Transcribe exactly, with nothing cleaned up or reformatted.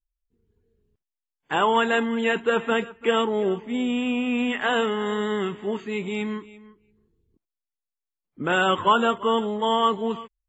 أولم يتفكروا في أنفسهم ما خلق الله